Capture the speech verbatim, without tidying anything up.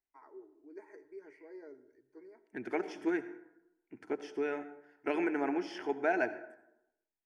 ولحق بيها شويه الدنيا. انت قررت شتويه انت قررت شتويه رغم ان مرموش، خد بالك